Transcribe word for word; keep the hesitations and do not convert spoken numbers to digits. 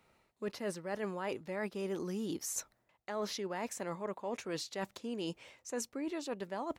which has red and white variegated leaves. L S U Ag Center horticulturist Jeff Keeney says breeders are developing